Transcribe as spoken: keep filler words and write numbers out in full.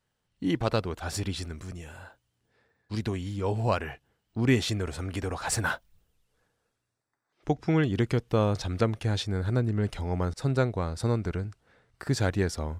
이 바다도 다스리시는 분이야. 우리도 이 여호와를 우리의 신으로 섬기도록 하세나. 폭풍을 일으켰다 잠잠케 하시는 하나님을 경험한 선장과 선원들은 그 자리에서